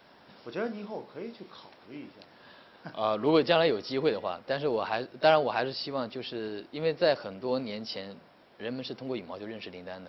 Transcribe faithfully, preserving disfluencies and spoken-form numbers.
我觉得你以后可以去考虑一下。啊、呃，如果将来有机会的话，但是我还当然我还是希望，就是因为在很多年前，人们是通过羽毛球认识林丹的，